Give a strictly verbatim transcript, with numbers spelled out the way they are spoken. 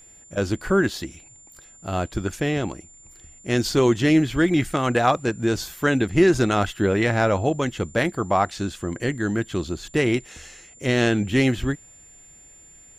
as a courtesy uh, to the family. And so James Rigney found out that this friend of his in Australia had a whole bunch of banker boxes from Edgar Mitchell's estate, and James Rigney